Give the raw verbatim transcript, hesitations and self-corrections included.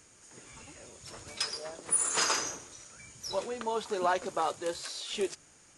What we mostly like about this shoot